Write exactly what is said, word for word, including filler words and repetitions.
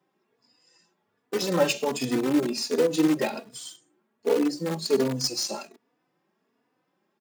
Os demais pontos de luz serão desligados, pois não serão necessários.